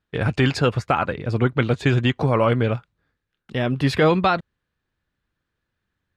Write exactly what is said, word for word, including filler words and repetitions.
har deltaget fra start af. Altså, du ikke melder dig til, så de ikke kunne holde øje med dig. Jamen, de skal åbenbart